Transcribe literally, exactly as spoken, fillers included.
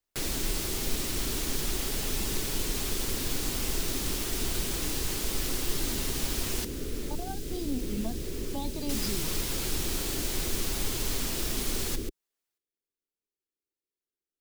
Não acredito.